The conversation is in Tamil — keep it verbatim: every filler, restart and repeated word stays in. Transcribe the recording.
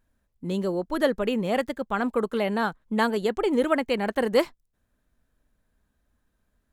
நீங்க ஒப்புதல் படி நேரத்துக்கு பணம் கொடுக்கலேன்னா நாங்க எப்படி நிறுவனத்தை நடத்துறது?